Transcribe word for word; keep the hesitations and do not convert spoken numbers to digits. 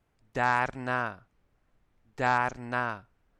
در نه، در نه.